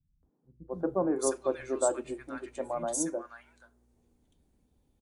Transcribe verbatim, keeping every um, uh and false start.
Você planejou sua atividade de fim de semana ainda?